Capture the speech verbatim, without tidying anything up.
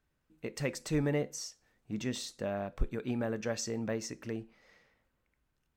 It takes two minutes. You just uh, put your email address in, basically.